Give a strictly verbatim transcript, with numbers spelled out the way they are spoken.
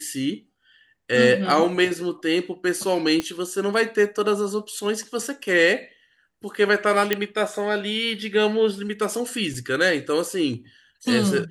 si. É, uhum. Ao mesmo tempo, pessoalmente, você não vai ter todas as opções que você quer, porque vai estar na limitação ali, digamos, limitação física, né? Então, assim, é, cê- Sim.